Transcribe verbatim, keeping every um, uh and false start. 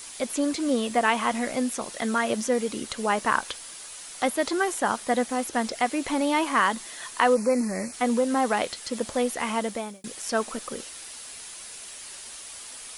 It seemed to me that I had her insult and my absurdity to wipe out. I said to myself that if I spent every penny I had, I would win her and win my right to the place I had abandoned so quickly.